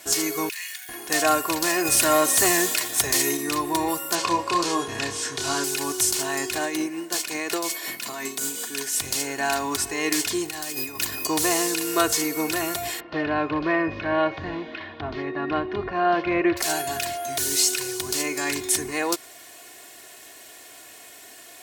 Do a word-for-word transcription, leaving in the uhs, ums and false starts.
寺子への左遷、誠意を持った心で不満を伝えたいんだけど、あいにくセーラーを捨てる気ないよ。ごめんマジごめん、寺ごめん左遷、飴玉とかげるから許してお願い、爪を